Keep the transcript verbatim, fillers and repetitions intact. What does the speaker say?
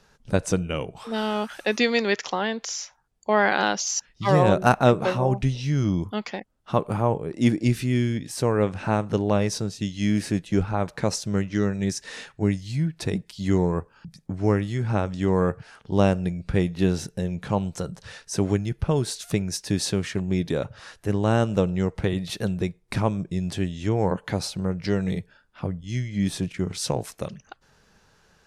That's a no. No. Uh, do you mean with clients or as? Yeah. Uh, uh, how do you? Okay. How how if if you sort of have the license, you use it, you have customer journeys where you take your where you have your landing pages and content. So when you post things to social media, they land on your page and they come into your customer journey. How you use it yourself then?